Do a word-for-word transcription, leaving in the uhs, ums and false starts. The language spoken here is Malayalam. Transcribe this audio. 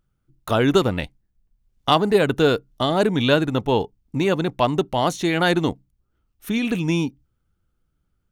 കഴുത തന്നെ! അവന്റെ അടുത്ത് ആരുമില്ലാതിരുന്നപ്പോ നീ അവന് പന്ത് പാസ് ചെയ്യണായിരുന്നു. ഫീൽഡിൽ നീ